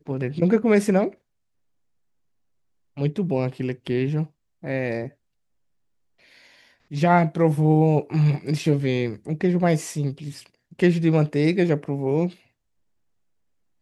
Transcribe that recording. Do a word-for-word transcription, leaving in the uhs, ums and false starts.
Poder. Nunca comi esse não? Muito bom aquele queijo. É, já provou, hum, deixa eu ver, um queijo mais simples. Queijo de manteiga, já provou?